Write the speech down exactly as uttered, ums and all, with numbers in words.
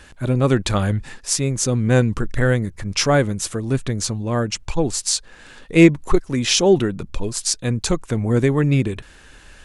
At another time, seeing some men preparing a contrivance for lifting some large posts, Abe quickly shouldered the posts and took them where they were needed.